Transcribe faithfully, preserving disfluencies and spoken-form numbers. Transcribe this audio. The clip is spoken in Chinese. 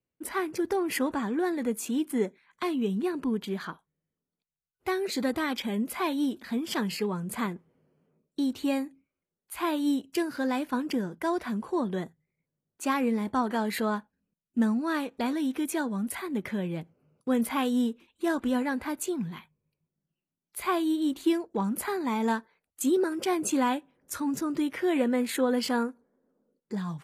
灿就动手把乱了的棋子按原样布置好。当时的大臣蔡邕很赏识王粲。一天，蔡邕正和来访者高谈阔论，家人来报告说，门外来了一个叫王粲的客人，问蔡邕要不要让他进来。蔡邕一听王粲来了，急忙站起来，匆匆对客人们说了声：“老